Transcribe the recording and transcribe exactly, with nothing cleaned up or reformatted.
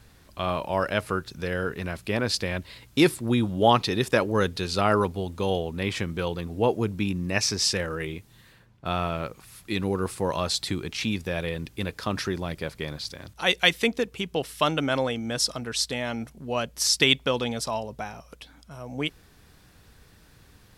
uh, our effort there in Afghanistan. If we wanted, if that were a desirable goal, nation building, what would be necessary uh, in order for us to achieve that end in a country like Afghanistan? I, I think that people fundamentally misunderstand what state building is all about. Um, we